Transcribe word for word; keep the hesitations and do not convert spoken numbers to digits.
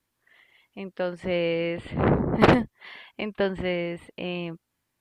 Entonces, entonces, eh,